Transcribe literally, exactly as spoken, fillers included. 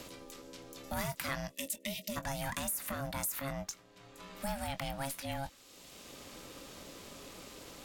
Welcome at A W S Founders Fund. We will be with you